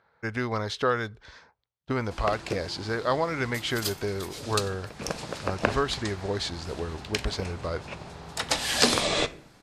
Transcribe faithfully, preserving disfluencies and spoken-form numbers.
to do when I started doing the podcast is that I wanted to make sure that there were uh, diversity of voices that were represented by